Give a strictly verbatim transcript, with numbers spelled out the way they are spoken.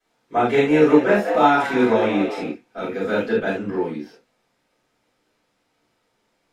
Mae gen i rhywbeth bach i roi i ti ar gyfer dy benrwydd.